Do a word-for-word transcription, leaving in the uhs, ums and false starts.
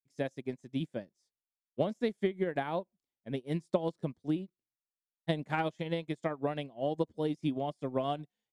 success against the defense. Once they figure it out and the install is complete and Kyle Shanahan can start running all the plays he wants to run